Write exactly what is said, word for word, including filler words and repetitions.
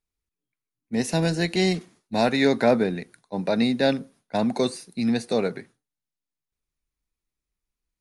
მესამეზე კი მარიო გაბელი კომპანიიდან გამკოს ინვესტორები.